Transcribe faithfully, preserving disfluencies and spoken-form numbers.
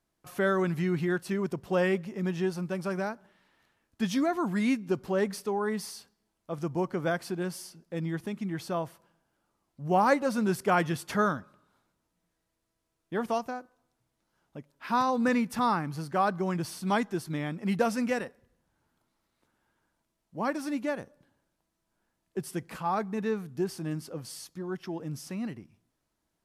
Pharaoh in view here too, with the plague images and things like that. Did you ever read the plague stories of the book of Exodus and you're thinking to yourself, why doesn't this guy just turn? You ever thought that? Like, how many times is God going to smite this man and he doesn't get it? Why doesn't he get it? It's the cognitive dissonance of spiritual insanity.